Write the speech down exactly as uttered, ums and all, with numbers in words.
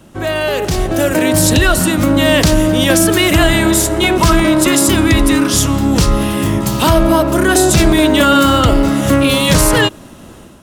Дарить слезы мне, я смиряюсь, не бойтесь, выдержу. Папа, прости меня.